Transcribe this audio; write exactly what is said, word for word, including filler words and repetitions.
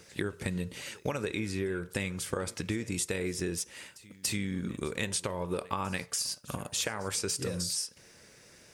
your opinion. One of the easier things for us to do these days is to install the Onyx uh, shower systems. Yes.